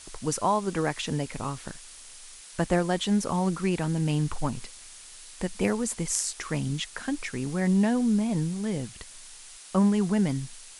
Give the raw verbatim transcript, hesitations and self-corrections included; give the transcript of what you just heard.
was all the direction they could offer. But their legends all agreed on the main point, that there was this strange country where no men lived, only women